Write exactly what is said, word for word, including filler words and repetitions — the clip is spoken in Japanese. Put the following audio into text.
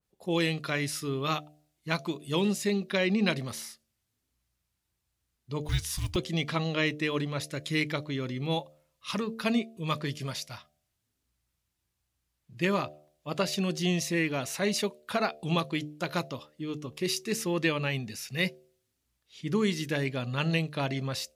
講演回数は約よんせんかいになります。独立するときに考えておりました計画よりもはるかにうまくいきました。では、私の人生が最初からうまくいったかというと決してそうではないんですね。ひどい時代が何年かありまし